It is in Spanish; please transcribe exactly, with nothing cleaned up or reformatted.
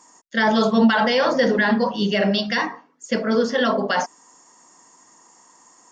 Tras los bombardeos de Durango y Guernica, se produce la ocupación